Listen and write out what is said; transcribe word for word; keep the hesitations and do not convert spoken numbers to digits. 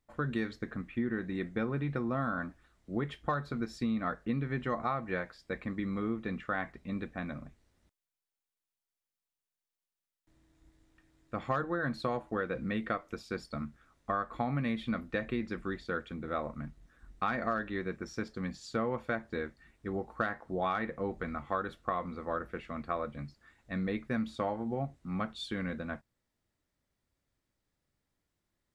software gives the computer the ability to learn which parts of the scene are individual objects that can be moved and tracked independently. The hardware and software that make up the system are a culmination of decades of research and development. I argue that the system is so effective it will crack wide open the hardest problems of artificial intelligence and make them solvable much sooner than